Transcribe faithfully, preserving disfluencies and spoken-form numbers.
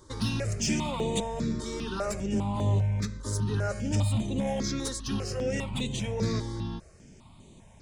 Девчонки давно спят, но сукно шесть чужое плечо.